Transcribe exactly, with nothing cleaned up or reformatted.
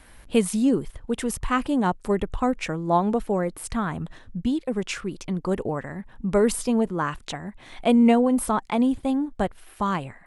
His youth, which was packing up for departure long before its time, beat a retreat in good order, bursting with laughter, and no one saw anything but fire.